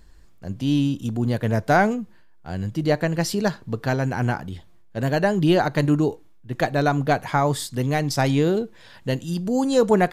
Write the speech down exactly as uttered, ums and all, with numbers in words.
Nanti ibunya akan datang, uh, nanti dia akan kasihlah bekalan anak dia. Kadang-kadang dia akan duduk dekat dalam guard house dengan saya dan ibunya pun akan